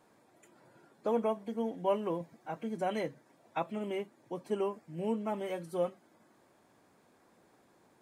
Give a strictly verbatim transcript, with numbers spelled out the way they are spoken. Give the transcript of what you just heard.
তখন ডক্টর বলল, আপনি কি জানেন আপনার মেয়ে ওথেলো মুর নামে একজন